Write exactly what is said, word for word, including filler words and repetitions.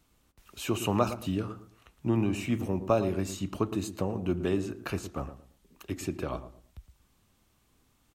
Sur son martyre, nous ne suivrons pas les récits protestants de Bèze Crespin, et cetera.